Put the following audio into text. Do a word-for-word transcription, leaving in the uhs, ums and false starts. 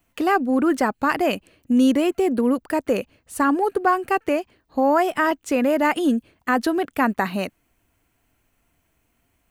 ᱮᱠᱞᱟ ᱵᱩᱨᱩ ᱡᱟᱯᱟᱜ ᱨᱮ ᱱᱤᱨᱟᱹᱭ ᱛᱮ ᱫᱩᱲᱩᱵ ᱠᱟᱛᱮ ᱥᱟᱹᱢᱩᱫ ᱵᱟᱝ ᱠᱟᱛᱮ ᱦᱚᱭ ᱟᱨ ᱪᱮᱬᱮ ᱨᱟᱜ ᱤᱧ ᱟᱸᱡᱚᱢᱮᱫ ᱠᱟᱱ ᱛᱟᱦᱮᱸᱫ ᱾